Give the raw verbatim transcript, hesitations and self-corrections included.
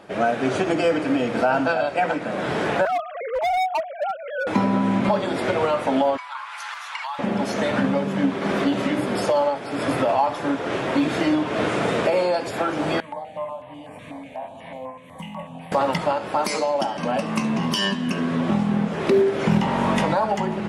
Well, they shouldn't have gave it to me because I'm uh, everything. Plugin that's been around for a long time. People standard go-to E Q from Sonox. This is the Oxford E Q A A X version here. Final, final it all out, right? So now what we can